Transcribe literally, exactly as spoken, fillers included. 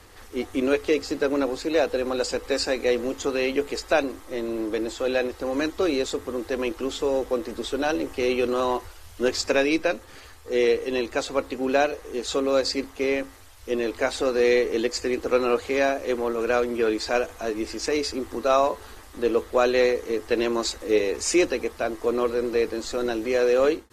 Y, y no es que exista alguna posibilidad, tenemos la certeza de que hay muchos de ellos que están en Venezuela en este momento, y eso por un tema incluso constitucional, en que ellos no, no extraditan. Eh, en el caso particular, eh, solo decir que en el caso del exteniente Ronald Ojea hemos logrado individualizar a dieciséis imputados, de los cuales eh, tenemos eh, siete que están con orden de detención al día de hoy.